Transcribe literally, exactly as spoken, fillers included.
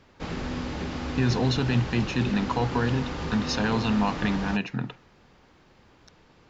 He has also been featured in Incorporated and Sales and Marketing Management.